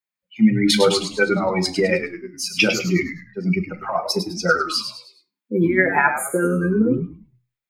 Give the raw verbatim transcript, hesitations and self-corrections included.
human resources doesn't always get its just due, doesn't get the props it deserves. You're absolutely